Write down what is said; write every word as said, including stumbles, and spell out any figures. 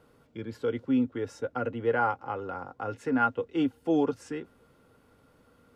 il ristori quinquies arriverà alla, al Senato e forse